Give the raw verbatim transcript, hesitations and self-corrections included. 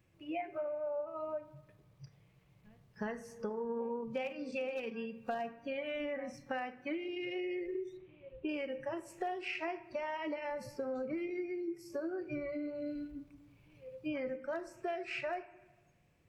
Kas to berželį patirs, patirs, ir kas tą šakelę surinks, surinks, ir kas tą šakelę